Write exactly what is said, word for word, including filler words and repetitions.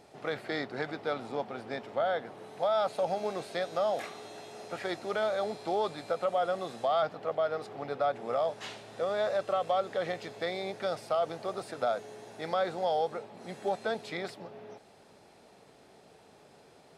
O prefeito revitalizou a Presidente Vargas, ah, só rumo no centro. Não, a prefeitura é um todo, e está trabalhando nos bairros, está trabalhando nas comunidades rurais. Então é, é trabalho que a gente tem incansável em toda a cidade. E mais uma obra importantíssima